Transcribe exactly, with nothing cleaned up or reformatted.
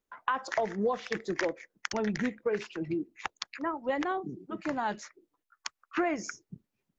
act of worship to God when we give praise to Him. Now, we are now looking at praise